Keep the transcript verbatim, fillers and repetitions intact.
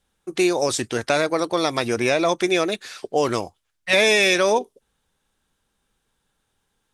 contigo o si tú estás de acuerdo con la mayoría de las opiniones o no. Pero